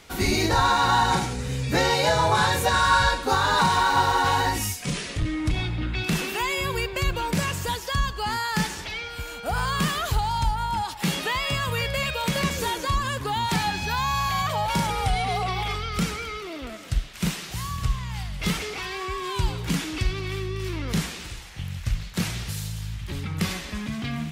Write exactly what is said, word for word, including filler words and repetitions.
Vida venham as águas, venham e bebam dessas águas, oh, oh. Venham e bebam dessas águas, oh, oh.